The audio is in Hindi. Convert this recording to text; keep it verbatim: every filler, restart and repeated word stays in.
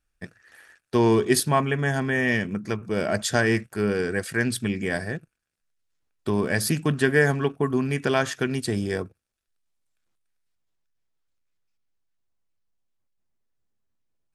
तो इस मामले में हमें मतलब अच्छा एक रेफरेंस मिल गया है। तो ऐसी कुछ जगह हम लोग को ढूंढनी तलाश करनी चाहिए अब।